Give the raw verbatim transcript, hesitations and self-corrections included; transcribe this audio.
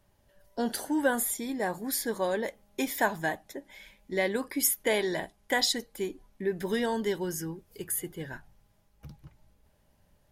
On trouve ainsi la rousserolle effarvate, la locustelle tachetée, le bruant des roseaux, et cetera.